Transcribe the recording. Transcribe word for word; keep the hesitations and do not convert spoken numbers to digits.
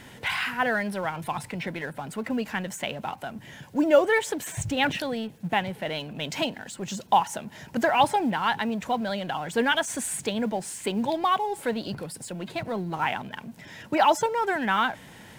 patterns around F O S contributor funds? What can we kind of say about them? We know they're substantially benefiting maintainers, which is awesome. But they're also not, I mean, twelve million dollars. They're not a sustainable single model for the ecosystem. We can't rely on them. We also know they're not